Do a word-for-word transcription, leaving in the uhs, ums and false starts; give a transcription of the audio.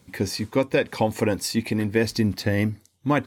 because you've got that confidence. You can invest in team. Might